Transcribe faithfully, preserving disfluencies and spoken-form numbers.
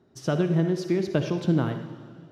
Southern Hemisphere special tonight.